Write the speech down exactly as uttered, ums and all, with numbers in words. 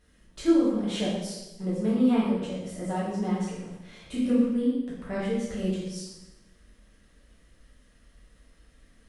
two of my shirts, and as many handkerchiefs as I was master of, to complete the precious pages.